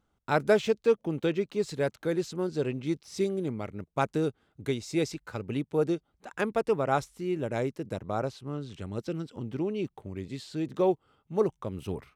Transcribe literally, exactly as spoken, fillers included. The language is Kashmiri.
ارداہ شیتھ تہٕ کنُتأجی کِس رٮ۪تہٕ کٲلِس منٛز رنجیت سنگھ نہِ مرنہٕ پتہٕ گٔیہِ سیٲسی کھلبلی پٲدٕ، تہٕ اَمہِ پتہٕ وراثتی لڑایہٕ تہٕ دربارس منٛز جمٲژن ہٕنٛز أنٛدروٗنی خونریزی سۭتۍ گوٚو مُلک کمزور۔